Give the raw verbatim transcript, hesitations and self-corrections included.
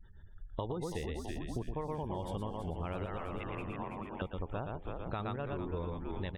অৱশ্যে ওঠৰশ ন চনত মহাৰাজা থকা কাংৰা দুৰ্গ